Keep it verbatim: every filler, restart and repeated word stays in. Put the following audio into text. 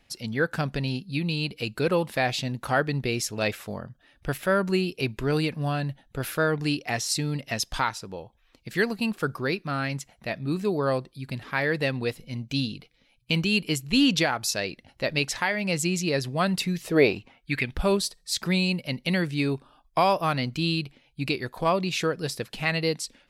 In your company, you need a good old-fashioned carbon-based life form, preferably a brilliant one, preferably as soon as possible. If you're looking for great minds that move the world, you can hire them with Indeed. Indeed is the job site that makes hiring as easy as one, two, three. You can post, screen, and interview all on Indeed. You get your quality shortlist of candidates